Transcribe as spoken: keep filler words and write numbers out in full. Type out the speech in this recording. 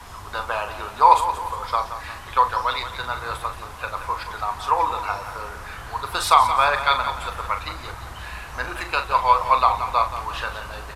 och den värdegrund jag står för. Så att, det är klart jag var lite nervös att inträda förstenamnsrollen här, för, både för samverkan men också för partiet. Men nu tycker jag att jag har, har landat och känner mig